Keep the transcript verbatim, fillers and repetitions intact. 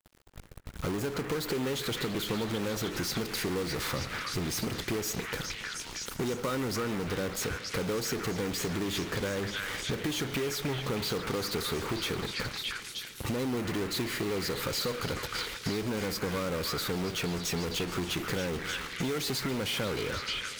Ali zato postoji nešto što bismo mogli nazvati smrt filozofa ili smrt pjesnika. U Japanu zvani mudrace, kada osjete da im se bliži kraj, napišu pjesmu kojom se oproste od svojih učenika. Najmudriji od svih filozofa, Sokrat, mirno je razgovarao sa svojim učenicima očekujući kraj i još se s njima šalio.